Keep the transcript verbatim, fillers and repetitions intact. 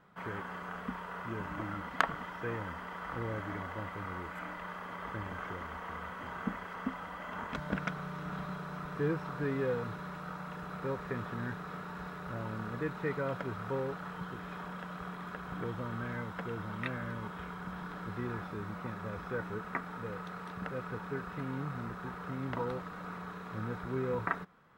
that you'll be sailing. Otherwise you're going to bump into this thing and shell. Okay, this is the uh, belt tensioner. Um, I did take off this bolt, which goes on there, which goes on there, which the dealer says you can't buy separate, but that's a thirteen, number thirteen bolt, and this wheel